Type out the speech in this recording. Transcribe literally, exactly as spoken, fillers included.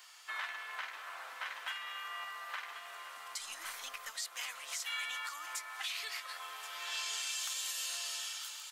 Do you think those berries are any good?